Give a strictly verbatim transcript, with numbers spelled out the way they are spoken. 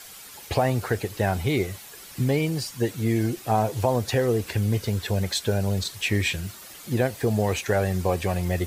playing cricket down here means that you are voluntarily committing to an external institution. You don't feel more Australian by joining Medic